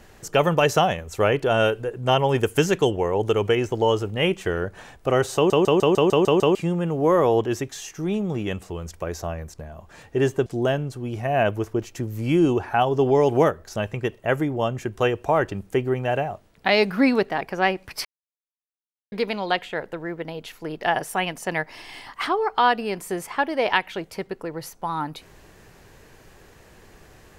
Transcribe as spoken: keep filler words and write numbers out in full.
It's governed by science, right? Uh, not only the physical world that obeys the laws of nature, but our so so so so so so so human world is extremely influenced by science now. It is the lens we have with which to view how the world works, and I think that everyone should play a part in figuring that out. I agree with that, because I giving a lecture at the Reuben H. Fleet uh, Science Center. How are audiences, how do they actually typically respond